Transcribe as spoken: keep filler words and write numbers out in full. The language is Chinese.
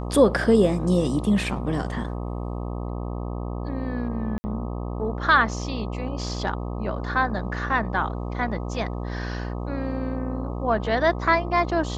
做科研你也一定少不了它。嗯，不怕细菌小，有它能看到看得见。嗯，我觉得它应该就是